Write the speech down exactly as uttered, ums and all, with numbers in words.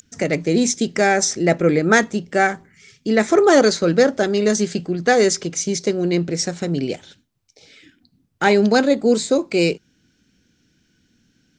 características, la problemática y la forma de resolver también las dificultades que existen en una empresa familiar. Hay un buen recurso que